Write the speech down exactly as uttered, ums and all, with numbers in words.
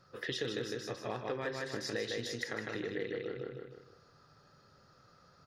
Official list of authorized translations is currently available.